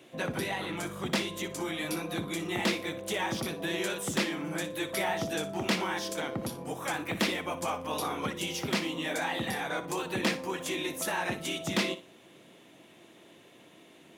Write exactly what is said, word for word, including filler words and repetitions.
Добряли мы худеть и были, но догоняли как тяжко дается им это каждая бумажка. Буханка хлеба пополам, водичка минеральная. Работали в поте лица родителей.